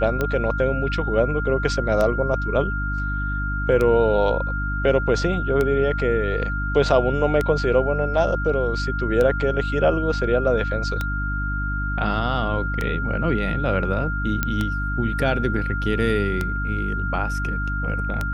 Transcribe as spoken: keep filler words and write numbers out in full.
considerando que no tengo mucho jugando, creo que se me da algo natural, pero, pero pues sí, yo diría que pues aún no me considero bueno en nada, pero si tuviera que elegir algo sería la defensa. Ah, ok, bueno, bien, la verdad. Y, y full cardio que requiere el básquet, la verdad.